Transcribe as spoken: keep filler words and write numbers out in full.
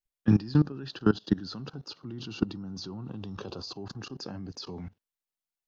In diesem Bericht wird die gesundheitspolitische Dimension in den Katastrophenschutz einbezogen.